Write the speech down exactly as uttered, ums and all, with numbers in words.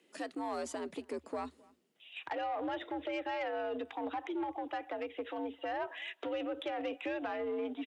Concrètement, euh, ça implique quoi ? Alors, moi, je conseillerais euh, de prendre rapidement contact avec ces fournisseurs pour évoquer avec eux bah, les